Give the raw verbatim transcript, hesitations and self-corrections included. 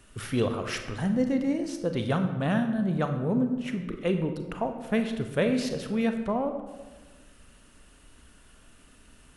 You feel how splendid it is that a young man and a young woman should be able to talk face to face as we have taught.